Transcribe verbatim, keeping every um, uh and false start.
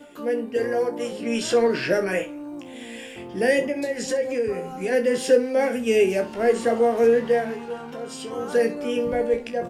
De l'an dix-huit cents jamais. L'un de mes aïeux vient de se marier après avoir eu des relations intimes avec la